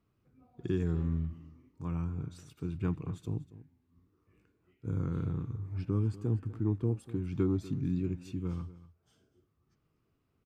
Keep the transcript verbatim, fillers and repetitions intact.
Et euh, voilà, ça se passe bien pour l'instant. Euh, je dois rester un peu plus longtemps parce que je donne aussi des directives à,